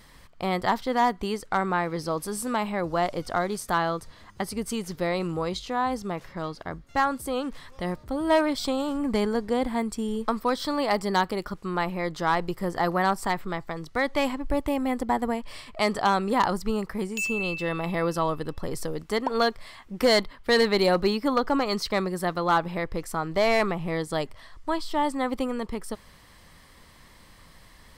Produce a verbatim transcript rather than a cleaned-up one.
And after that, these are my results. This is my hair wet. It's already styled. As you can see, it's very moisturized. My curls are bouncing. They're flourishing. They look good, hunty. Unfortunately, I did not get a clip of my hair dry because I went outside for my friend's birthday. Happy birthday, Amanda, by the way. And um, yeah, I was being a crazy teenager and my hair was all over the place. So it didn't look good for the video. But you can look on my Instagram because I have a lot of hair pics on there. My hair is like moisturized and everything in the pics.